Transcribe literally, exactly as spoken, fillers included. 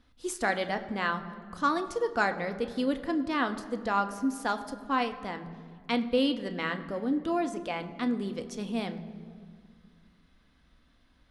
He started up now, calling to the gardener that he would come down to the dogs himself to quiet them, and bade the man go indoors again and leave it to him.